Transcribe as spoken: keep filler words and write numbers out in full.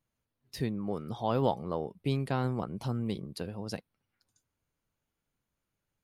屯門海皇路邊間雲吞麵最好食